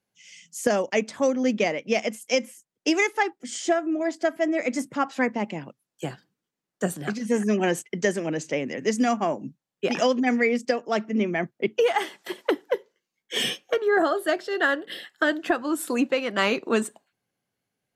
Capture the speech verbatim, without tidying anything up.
So I totally get it. Yeah, it's it's even if I shove more stuff in there, it just pops right back out. Yeah, doesn't happen. It just doesn't want to. It doesn't want to stay in there. There's no home. Yeah. The old memories don't like the new memories. Yeah. And your whole section on on trouble sleeping at night was